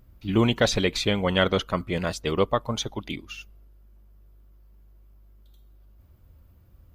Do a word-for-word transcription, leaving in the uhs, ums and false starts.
L'única selecció en guanyar dos campionats d'Europa consecutius.